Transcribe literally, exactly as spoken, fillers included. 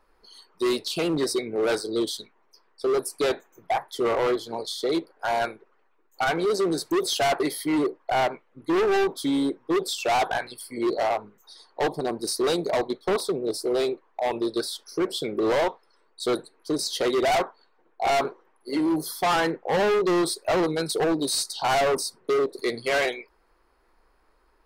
the changes in the resolution. So let's get back to our original shape, and I'm using this Bootstrap. If you um, Google to Bootstrap and if you um, open up this link, I'll be posting this link on the description below, so please check it out. Um, you will find all those elements, all the styles built in here, and